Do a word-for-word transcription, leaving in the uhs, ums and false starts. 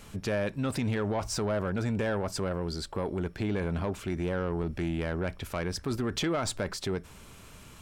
Uh, nothing here whatsoever, nothing there whatsoever was his quote. We'll appeal it and hopefully the error will be uh, rectified. I suppose there were two aspects to it.